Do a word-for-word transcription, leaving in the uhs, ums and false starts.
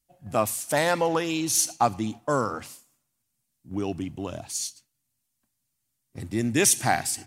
the families of the earth will be blessed. And in this passage,